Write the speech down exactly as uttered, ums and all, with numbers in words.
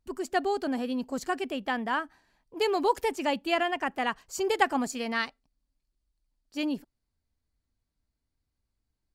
腹したボートのへりに腰掛けていたんだ。でも僕たちが言ってやらなかったら死んでたかもしれない。ジェニファー